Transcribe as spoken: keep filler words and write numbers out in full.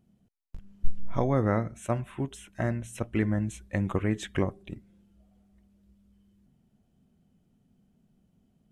However, some foods and supplements encourage clothing.